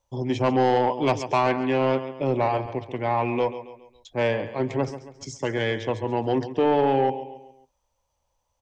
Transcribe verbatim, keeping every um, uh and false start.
diciamo, la Spagna, eh, la- il Portogallo, cioè anche la stessa Grecia, sono molto